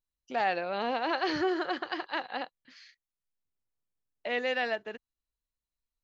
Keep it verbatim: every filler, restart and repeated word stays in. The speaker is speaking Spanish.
Claro. Él era la tercera.